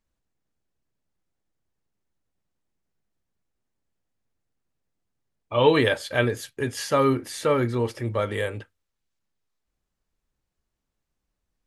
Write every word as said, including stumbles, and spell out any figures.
Oh yes, and it's it's so so exhausting by the end.